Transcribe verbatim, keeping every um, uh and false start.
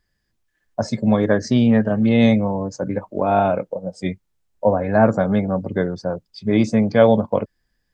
Así como ir al cine también, o salir a jugar, o cosas así. O bailar también, ¿no? Porque, o sea, si me dicen qué hago mejor